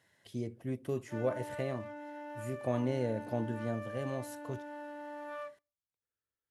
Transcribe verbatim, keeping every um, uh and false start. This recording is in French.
qui est plutôt, tu vois, effrayant, vu qu'on est, heu, qu'on devient vraiment scotché